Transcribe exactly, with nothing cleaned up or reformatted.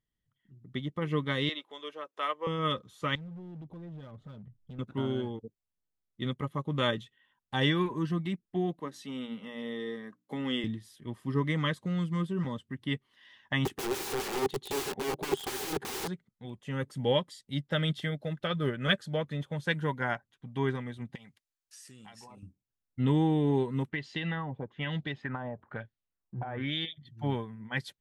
Eu peguei pra jogar ele quando eu já tava saindo do, do colegial, sabe? Indo Ah, pro, indo pra faculdade. Aí eu, eu joguei pouco, assim, é, com eles. Eu fu- joguei mais com os meus irmãos, porque a gente, a gente tinha o console em casa, ou tinha o Xbox e também tinha o computador. No Xbox a gente consegue jogar, tipo, dois ao mesmo tempo. sim, Agora, sim. no, no P C não, só tinha um P C na época. Uhum, Aí, uhum. tipo, mas tipo,